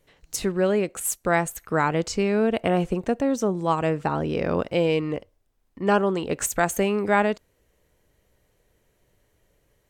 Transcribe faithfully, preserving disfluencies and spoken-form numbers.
to really express gratitude. And I think that there's a lot of value in not only expressing gratitude,